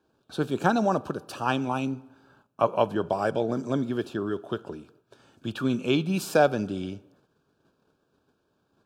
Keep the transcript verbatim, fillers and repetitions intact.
So if you kind of want to put a timeline of, of your Bible, let, let me give it to you real quickly. Between A D seventy